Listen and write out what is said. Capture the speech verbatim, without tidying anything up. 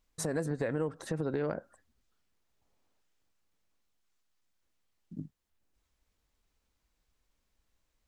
مثلا الناس بتعمله وبتشوفه تضييع وقت.